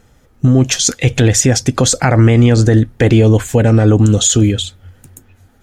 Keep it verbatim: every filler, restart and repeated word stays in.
Muchos eclesiásticos armenios del período fueron alumnos suyos.